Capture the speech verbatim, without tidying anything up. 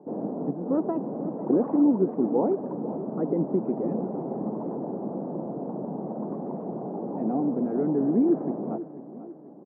This is perfect. So let's remove the full void. I can tick again. And now I'm going to run the real freestyle.